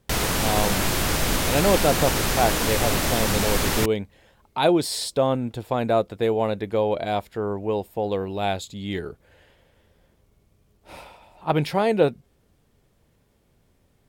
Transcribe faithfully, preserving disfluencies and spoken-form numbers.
Um, and I know it's not tough to crack, they have a plan, they know what they're doing. I was stunned to find out that they wanted to go after Will Fuller last year. I've been trying to